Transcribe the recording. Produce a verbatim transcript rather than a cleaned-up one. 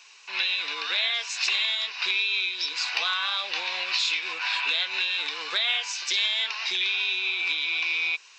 Rest in peace, why won't you let me rest in peace?